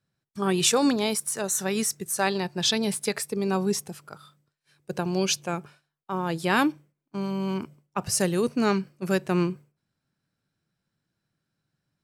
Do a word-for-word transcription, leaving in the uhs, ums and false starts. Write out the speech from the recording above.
А еще у меня есть а, свои специальные отношения с текстами на выставках, потому что а, я м, абсолютно в этом